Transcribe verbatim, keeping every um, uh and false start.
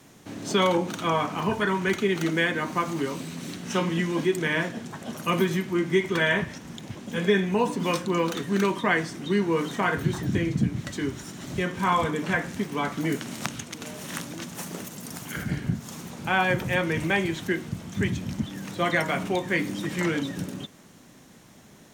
So uh, I hope I don't make any of you mad. I probably will. Some of you will get mad. Others you will get glad. And then most of us will, if we know Christ, we will try to do some things to, to empower and impact the people of our community. I am a manuscript preacher, so I got about four pages. If you